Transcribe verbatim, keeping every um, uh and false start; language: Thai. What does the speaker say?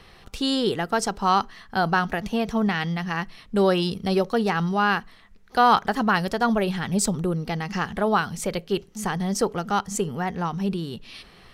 ที่แล้วก็เฉพาะบางประเทศเท่านั้นนะคะโดยนายกก็ย้ำว่าก็รัฐบาลก็จะต้องบริหารให้สมดุลกันนะคะระหว่างเศรษฐกิจสาธารณสุขแล้วก็สิ่งแวดล้อมให้ดี